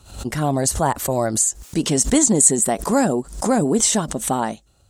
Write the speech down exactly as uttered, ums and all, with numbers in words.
commerce platforms, because businesses that grow, grow with Shopify.